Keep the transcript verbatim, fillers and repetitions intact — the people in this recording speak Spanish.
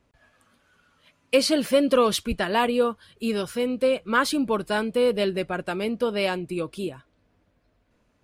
Es el centro hospitalario y docente más importante del departamento de Antioquia.